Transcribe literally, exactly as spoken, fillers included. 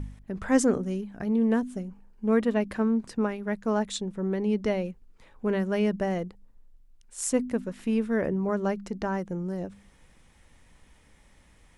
and presently I knew nothing, nor did I come to my recollection for many a day, when I lay abed, sick of a fever and more like to die than live.